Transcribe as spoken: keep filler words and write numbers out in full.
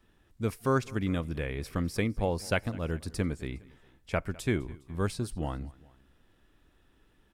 The first reading of the day is from Saint Paul's second letter to Timothy, chapter two, verses one.